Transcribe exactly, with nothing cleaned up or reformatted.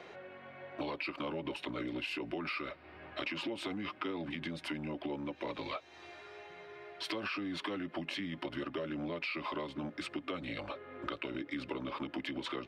Младших народов становилось все больше, а число самих Кэл в единстве неуклонно падало. Старшие искали пути и подвергали младших разным испытаниям, готовя избранных на пути восхождения.